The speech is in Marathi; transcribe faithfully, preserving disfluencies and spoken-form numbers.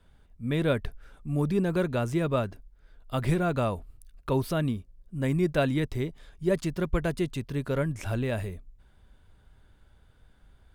मेरठ, मोदीनगर गाझियाबाद, अघेरा गाव, कौसानी, नैनीताल येथे या चित्रपटाचे चित्रीकरण झाले आहे.